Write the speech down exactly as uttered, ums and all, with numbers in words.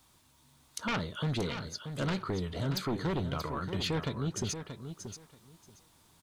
Hi, I'm James, and I created hands free coding dot org to share techniques and